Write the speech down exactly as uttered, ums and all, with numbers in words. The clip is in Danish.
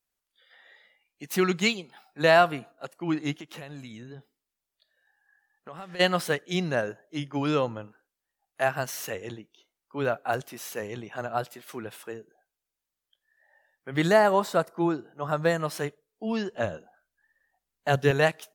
I teologien lærer vi, at Gud ikke kan lide. Når han vender sig indad i guddommen, er han salig. Gud er altid salig. Han er altid fuld af fred. Men vi lærer også, at Gud, når han vender sig udad, er